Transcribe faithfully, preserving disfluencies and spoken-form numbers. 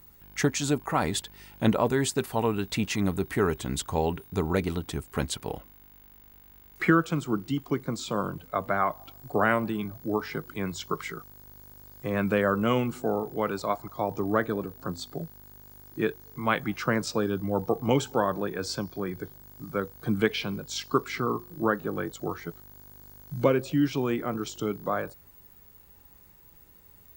Churches of Christ, and others that followed a teaching of the Puritans called the regulative principle. Puritans were deeply concerned about grounding worship in Scripture, and they are known for what is often called the regulative principle. It might be translated more most broadly as simply the, the conviction that Scripture regulates worship, but it's usually understood by its